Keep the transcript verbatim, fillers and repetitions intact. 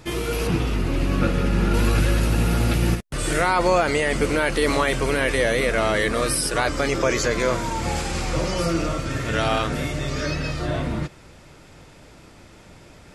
र अब हामी आइपुग्न आँटे म आइपुग्न आँटे है र हेर्नुहोस् रात पनि परिसक्यो र